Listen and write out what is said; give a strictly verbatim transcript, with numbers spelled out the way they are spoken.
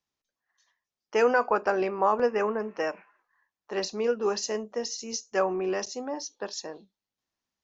Té una quota en l'immoble de un enter, tres mil dues-centes sis deu mil·lèsimes per cent.